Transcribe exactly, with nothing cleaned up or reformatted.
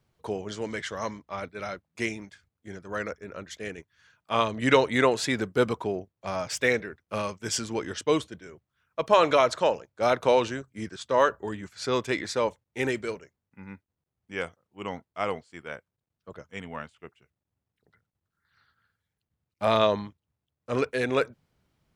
Cool. I just want to make sure I'm uh, that I gained, you know, the right in understanding. Um, you don't you don't see the biblical uh, standard of this is what you're supposed to do upon God's calling. God calls you, you either start or you facilitate yourself in a building. Mm-hmm. Yeah, we don't. I don't see that. Okay. Anywhere in Scripture. Okay. Um, and let